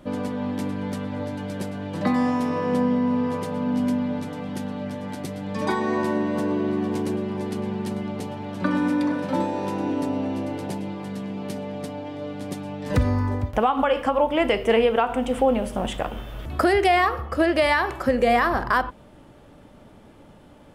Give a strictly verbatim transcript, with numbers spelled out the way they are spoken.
तमाम बड़ी खबरों के लिए देखते रहिए विराट चौबीस न्यूज़। नमस्कार। खुल गया खुल गया खुल गया आप